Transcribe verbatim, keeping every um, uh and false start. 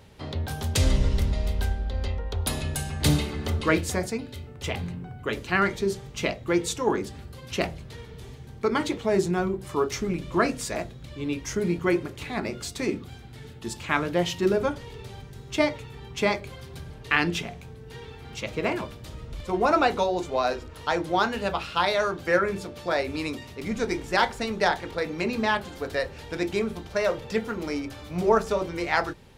Great setting? Check. Great characters? Check. Great stories? Check. But Magic players know for a truly great set, you need truly great mechanics too. Does Kaladesh deliver? Check, check, and check. Check it out. So one of my goals was I wanted to have a higher variance of play, meaning if you took the exact same deck and played many matches with it, that the games would play out differently, more so than the average.